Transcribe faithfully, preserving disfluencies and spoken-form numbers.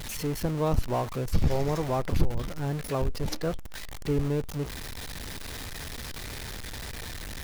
Season was Walker's former Waterford and Gloucester teammate Nick